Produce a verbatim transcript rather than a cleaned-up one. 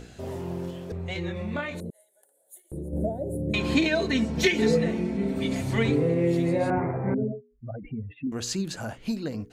In the mighty name of Jesus Christ, be healed in Jesus' name. Be free in Jesus' name. Right here, she receives her healing